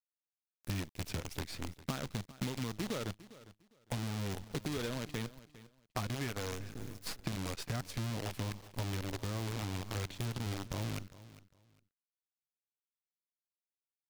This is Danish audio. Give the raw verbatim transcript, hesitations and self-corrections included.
Det, det tør jeg slet ikke sige. Nej, okay. Må, må du gøre det? Og må jeg gå ud og lave en reklame? Nej, det vil jeg da stille mig stærkt tvivl overfor, om jeg må gøre, og jeg kender det med bagmand.